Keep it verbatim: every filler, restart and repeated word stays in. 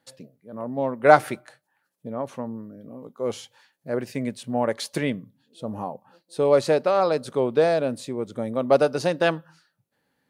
you know, more graphic, you know, from, you know, because everything is more extreme somehow. So I said, oh, let's go there and see what's going on. But at the same time,